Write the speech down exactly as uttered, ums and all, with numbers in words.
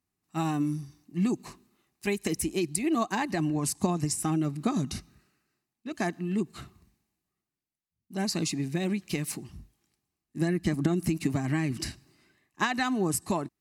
um, Luke three thirty-eight. Do you know Adam was called the son of God? Look at Luke. That's why you should be very careful. Very careful. Don't think you've arrived. Adam was called.